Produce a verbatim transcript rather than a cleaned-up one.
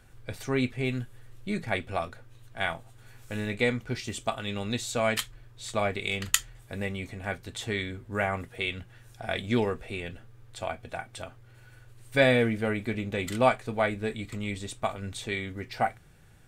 a three pin U K plug out, and then again push this button in on this side, slide it in, and then you can have the two round pin uh, European type adapter. Very very good indeed. Like the way that you can use this button to retract